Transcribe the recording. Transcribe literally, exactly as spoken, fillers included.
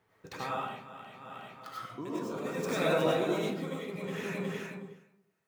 the time. Ooh. It's, it's kind of like